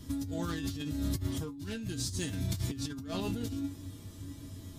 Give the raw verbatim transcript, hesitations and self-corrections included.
or is in horrendous sin is irrelevant